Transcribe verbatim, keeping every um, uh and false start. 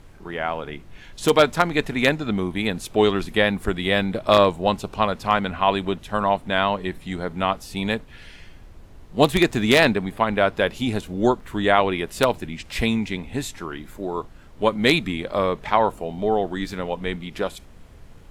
reality. So by the time we get to the end of the movie, and spoilers again for the end of Once Upon a Time in Hollywood, turn off now if you have not seen it. Once we get to the end and we find out that he has warped reality itself, that he's changing history for what may be a powerful moral reason and what may be just